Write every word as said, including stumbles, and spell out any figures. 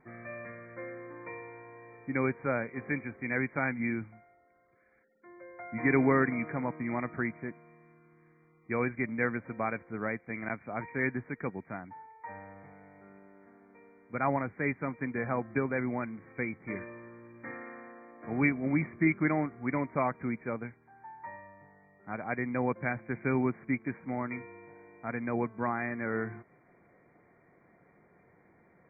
You know, it's uh, it's interesting. Every time you you get a word and you come up and you want to preach it, you always get nervous about if it's the right thing. And I've I've shared this a couple times. But I want to say something to help build everyone's faith here. When we when we speak, we don't we don't talk to each other. I, I didn't know what Pastor Phil would speak this morning. I didn't know what Brian or